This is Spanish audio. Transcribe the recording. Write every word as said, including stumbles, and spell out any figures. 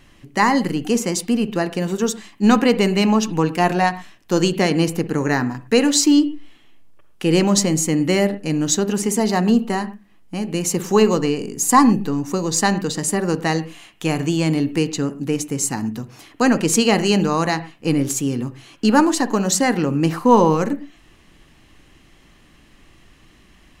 Tal riqueza espiritual que nosotros no pretendemos volcarla todita en este programa, pero sí queremos encender en nosotros esa llamita ¿eh? de ese fuego de santo, un fuego santo sacerdotal que ardía en el pecho de este santo. Bueno, que sigue ardiendo ahora en el cielo. Y vamos a conocerlo mejor